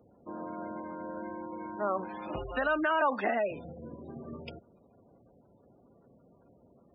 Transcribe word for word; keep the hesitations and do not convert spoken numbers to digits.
No, then I'm not okay.